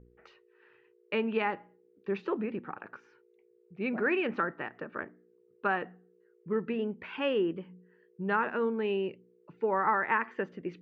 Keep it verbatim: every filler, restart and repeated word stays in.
And yet, they're still beauty products. The ingredients aren't that different, but we're being paid not only for our access to these